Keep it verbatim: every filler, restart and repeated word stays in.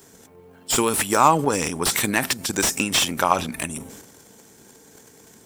So if Yahweh was connected to this ancient God in any way,